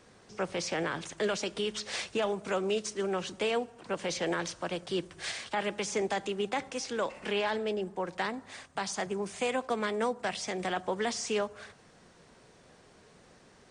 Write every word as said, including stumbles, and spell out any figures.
professionals. En els equips hi ha un promig d'uns deu professionals per equip. La representativitat, que és lo realment important, passa d'un zero coma nou per cent de la població